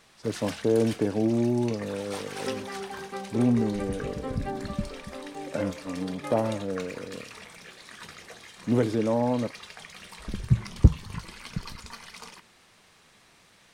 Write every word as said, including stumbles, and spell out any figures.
Ça s'enchaîne, Pérou, euh, boum, euh, on part euh, Nouvelle-Zélande.